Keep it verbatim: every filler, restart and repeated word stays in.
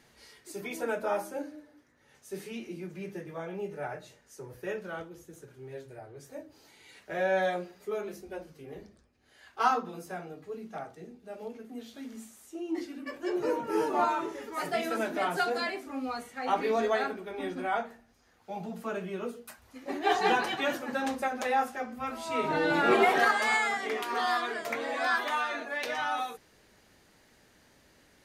Să fii sănătoasă, să fii iubită de oamenii dragi, să oferi dragoste, să primești dragoste. Florile sunt pentru tine. Albul înseamnă puritate, dar mă uit la tine așa de sincer. Asta e o spețăltare frumos. A priori, oare pentru că mi-ești drag, un pup fără virus. Și dacă te ascultăm mulți ani trăiască, fac și ei.